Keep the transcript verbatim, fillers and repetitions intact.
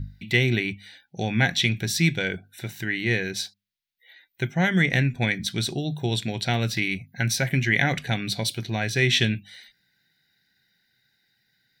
daily or matching placebo for three years. The primary endpoints was all-cause mortality and secondary outcomes hospitalization.